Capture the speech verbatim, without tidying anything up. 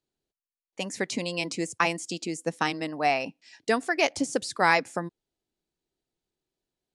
Thanks for tuning into iInstitute's The Feynman Way. Don't forget to subscribe for more